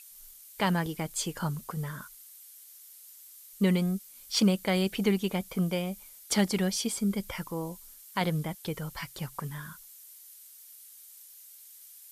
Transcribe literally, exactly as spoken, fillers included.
까마귀같이 검구나. 눈은 시냇가의 비둘기 같은데 젖으로 씻은 듯하고 아름답게도 바뀌었구나.